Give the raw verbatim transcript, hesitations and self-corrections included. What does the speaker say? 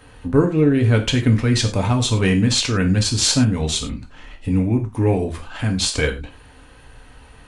Burglary had taken place at the house of a Mister and Missus Samuelson in Wood Grove, Hampstead.